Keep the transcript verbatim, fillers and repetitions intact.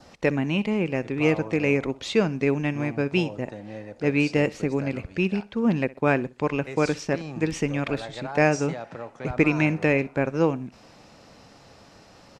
De esta manera, Él advierte la irrupción de una nueva vida, la vida según el Espíritu, en la cual, por la fuerza del Señor resucitado, experimenta el perdón,